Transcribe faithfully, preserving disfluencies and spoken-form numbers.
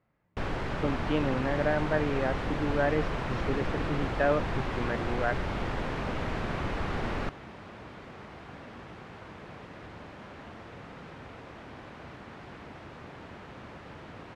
Contiene una gran variedad de lugares y suele ser visitado en primer lugar.